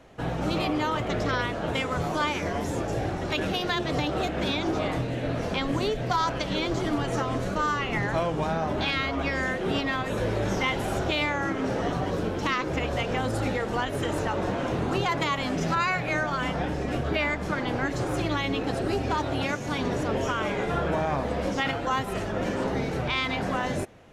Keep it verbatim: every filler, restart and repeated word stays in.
We didn't know at the time they were flares. But they came up and they hit the engine. And we thought the engine was on fire. Oh, wow. And your, you know, that scare tactic that goes through your blood system. We had that entire airline prepared for an emergency landing because we thought the airplane was on fire. Wow. But it wasn't. And it was